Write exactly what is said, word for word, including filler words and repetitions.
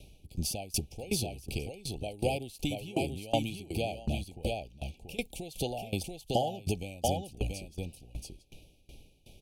Concise appraisal of Kick by writer Steve Hewitt in the All Music Guide. Kick crystallized all of the band's influences.